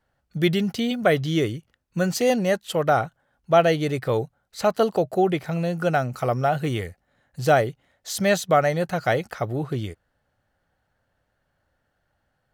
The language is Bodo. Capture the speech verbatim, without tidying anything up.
बिदिन्थि बायदियै मोनसे नेट शटआ बादायगिरिखौ शाटोलककखौ दैखांनो गोनां खालामना होयो जाय स्मेश बानायनो थाखाय खाबु होयो।